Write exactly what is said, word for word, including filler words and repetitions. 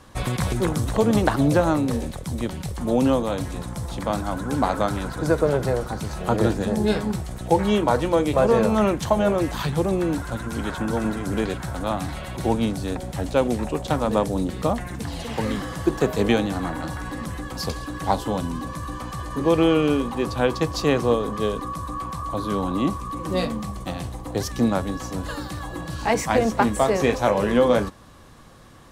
서른이 낭장한 그게 모녀가 이제 집안하고 마당에서 그 사건을 제가 갔었어요. 아 그러세요? 네. 네. 거기 마지막에 맞아요. 혈흔을 처음에는 다 혈흔 가지고 이게 증거물이 의뢰됐다가 거기 이제 발자국을 쫓아가다 보니까 거기 끝에 대변이 하나가 있었어요. 과수원인데 그거를 이제 잘 채취해서 이제 과수요원이 네. 네, 베스킨라빈스 아이스크림, 아이스크림 박스. 박스에 잘 얼려가지고